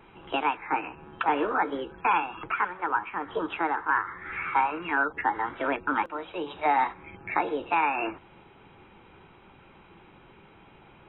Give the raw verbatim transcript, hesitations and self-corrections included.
接待客人。呃，如果你在他们的网上订车的话，很有可能就会不满，不是一个可以在